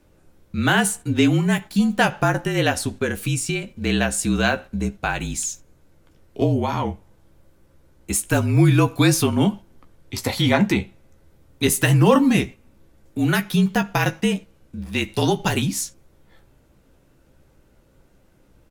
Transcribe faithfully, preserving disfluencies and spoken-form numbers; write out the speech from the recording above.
Más de una quinta parte de la superficie de la ciudad de París. ¡Oh, wow! Está muy loco eso, ¿no? Está gigante. Está enorme. ¿Una quinta parte de todo París?